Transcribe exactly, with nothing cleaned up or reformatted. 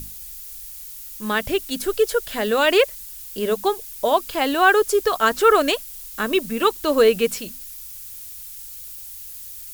মাঠে কিছু কিছু খেলোয়াড়ের এরকম অখেলোয়াড়োচিত আচরণে আমি বিরক্ত হয়ে গেছি।